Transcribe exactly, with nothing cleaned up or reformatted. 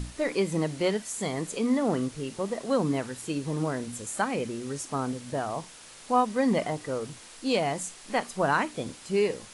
"There isn't a bit of sense in knowing people that we'll never see when we're in society," responded Belle, while Brenda echoed, "Yes, that's what I think, too."